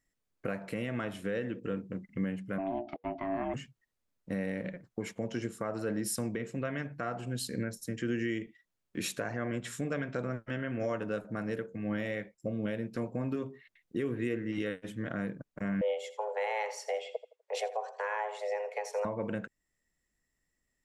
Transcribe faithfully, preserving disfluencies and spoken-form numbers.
Para quem é mais velho, pra- pra- pelo menos para mim, é, os contos de fadas ali são bem fundamentados nesse, nesse sentido de estar realmente fundamentado na minha memória, da maneira como é, como era. Então, quando eu vi ali as, a- as conversas, as reportagens dizendo que essa nova Branca